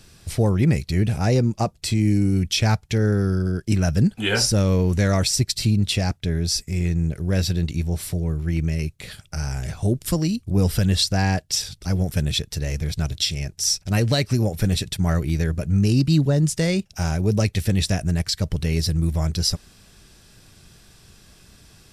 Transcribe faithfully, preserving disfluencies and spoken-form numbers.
four remake, dude. I am up to chapter eleven. Yeah. So there are sixteen chapters in Resident Evil four remake. Uh, hopefully we'll finish that. I won't finish it today. There's not a chance. And I likely won't finish it tomorrow either, but maybe Wednesday. Uh, I would like to finish that in the next couple days and move on to some